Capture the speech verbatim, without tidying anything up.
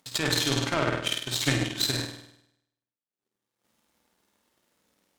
to test your courage, the stranger said.